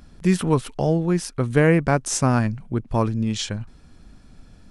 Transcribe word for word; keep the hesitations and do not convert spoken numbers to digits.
This was always a very bad sign with Polynesia.